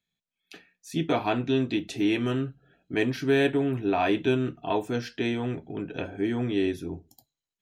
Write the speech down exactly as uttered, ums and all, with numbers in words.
Sie behandeln die Themen Menschwerdung, Leiden, Auferstehung und Erhöhung Jesu.